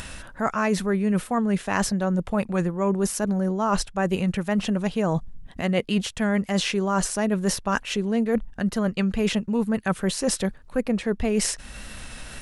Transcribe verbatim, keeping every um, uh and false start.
Her eyes were uniformly fastened on the point where the road was suddenly lost by the intervention of a hill, and at each turn as she lost sight of the spot she lingered until an impatient movement of her sister quickened her pace.